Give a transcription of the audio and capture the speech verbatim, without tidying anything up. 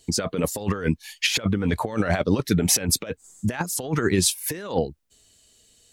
up in a folder and shoved them in the corner. I haven't looked at them since, but that folder is filled